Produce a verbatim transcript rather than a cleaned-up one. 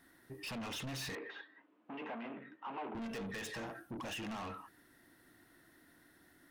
són els més secs, únicament amb alguna tempesta ocasional.